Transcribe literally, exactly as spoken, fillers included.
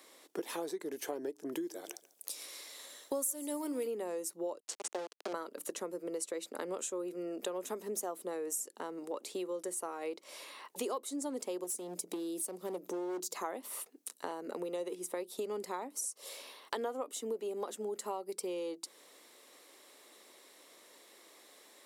But how is it going to try and make them do that? Well, so no one really knows what amount of the Trump administration. I'm not sure even Donald Trump himself knows um, what he will decide. The options on the table seem to be some kind of broad tariff, um, and we know that he's very keen on tariffs. Another option would be a much more targeted